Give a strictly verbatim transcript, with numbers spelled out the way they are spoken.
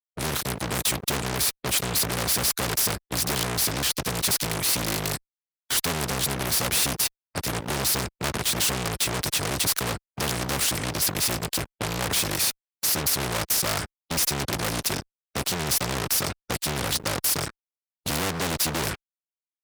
Верхняя губа чуть дернулась, точно он собирался оскалиться и сдерживался лишь титаническими усилиями. Что мне должны были сообщить? От его голоса, напрочь лишенного чего-то человеческого, даже видавшие виды собеседники поморщились. Сын своего отца, истинный предводитель. Такими не становятся, такими рождаются. Ее отдали тебе.